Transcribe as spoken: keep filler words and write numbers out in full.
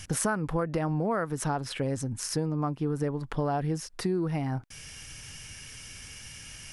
The sun poured down more of his hottest rays, and soon the monkey was able to pull out his two hands.